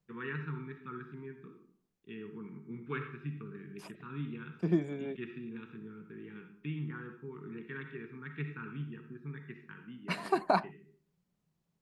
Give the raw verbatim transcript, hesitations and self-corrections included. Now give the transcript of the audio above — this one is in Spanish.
que vayas a un establecimiento, eh, bueno, un puestecito de, de quesadillas, sí, sí, sí. y que si la señora te diga, tinga de pollo, ¿de qué la quieres? Una quesadilla, pues una quesadilla.